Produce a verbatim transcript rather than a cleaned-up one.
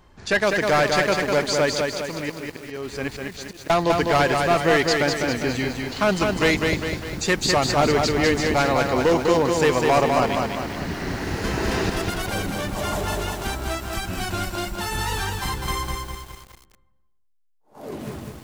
Check out check the guide, check out the website, check out some of the videos, and if you download the guide, it's not very expensive. It gives you tons of great tips on how to experience China like a local and save a lot of money.